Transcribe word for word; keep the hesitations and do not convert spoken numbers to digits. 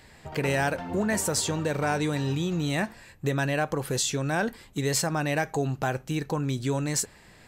crear una estación de radio en línea de manera profesional y de esa manera compartir con millones